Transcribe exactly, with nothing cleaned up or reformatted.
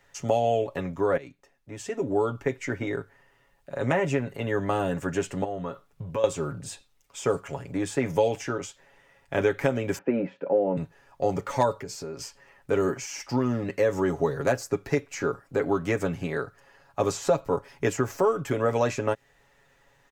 small, and great. Do you see the word picture here? Imagine in your mind for just a moment buzzards circling. Do you see vultures? And they're coming to feast on, on the carcasses that are strewn everywhere. That's the picture that we're given here of a supper. It's referred to in Revelation nine.